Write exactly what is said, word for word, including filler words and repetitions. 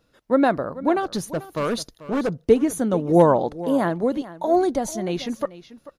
Remember, Remember, we're not just we're the not first, just the first, we're the biggest we're the in the world, world, and we're the and only destination, only destination for